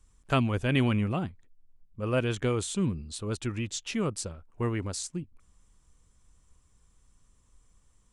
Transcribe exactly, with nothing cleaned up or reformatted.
Come with anyone you like, but let us go soon so as to reach Chiyoza, where we must sleep.